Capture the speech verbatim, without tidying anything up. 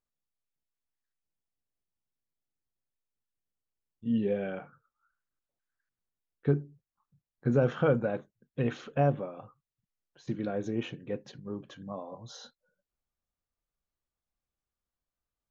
Yeah, because I've heard that if ever civilization get to move to Mars,